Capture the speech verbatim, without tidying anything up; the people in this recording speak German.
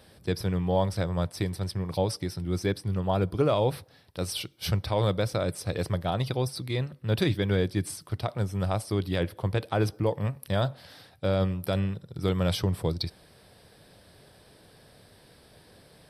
selbst wenn du morgens einfach mal zehn, zwanzig Minuten rausgehst und du hast selbst eine normale Brille auf, das ist schon tausendmal besser, als halt erstmal gar nicht rauszugehen. Und natürlich, wenn du halt jetzt Kontaktlinsen hast, so die halt komplett alles blocken, ja, ähm, dann sollte man das schon vorsichtig